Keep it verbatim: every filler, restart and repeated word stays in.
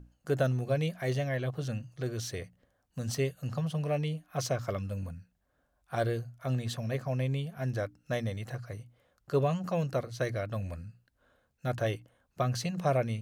गोदान मुगानि आइजें-आइलाफोरजों लोगोसे मोनसे ओंखाम संग्रानि आसा खालामदोंमोन, आरो आंनि संनाय-खावनायनि आनजाद नायनायनि थाखाय गोबां काउन्टार जायगा दंमोन, नाथाय बांसिन भारानि